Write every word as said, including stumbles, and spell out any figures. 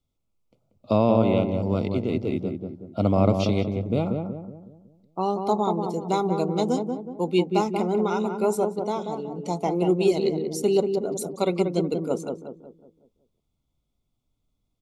آه، يعني هو إيه ده، إيه ده، إيه ده؟ أنا ما أعرفش هي بتتباع؟ اه طبعا بتتباع مجمدة، وبيتباع كمان معاها الجزر بتاعها اللي انت هتعمله بيها، لان البسلة بتبقى مسكرة جدا بالجزر.